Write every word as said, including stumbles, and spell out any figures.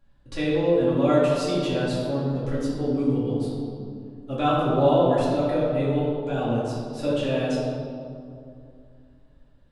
A table and a large sea chest formed the principal movables. About the wall were stuck-up naval ballads, such as